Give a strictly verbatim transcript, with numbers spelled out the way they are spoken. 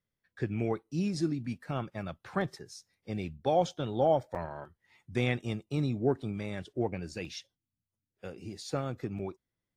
could more easily become an apprentice in a Boston law firm than in any working man's organization. Uh, his son could more